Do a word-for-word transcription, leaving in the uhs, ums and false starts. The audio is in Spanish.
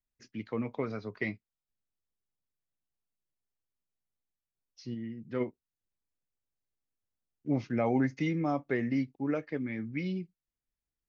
explica uno cosas o qué. Sí, yo, uf, la última película que me vi.